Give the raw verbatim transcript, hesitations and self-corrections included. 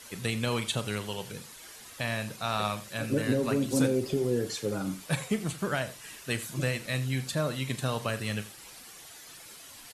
they know each other a little bit, and um, and they're no, like you said, two lyrics for them, right? They they and you tell you can tell by the end of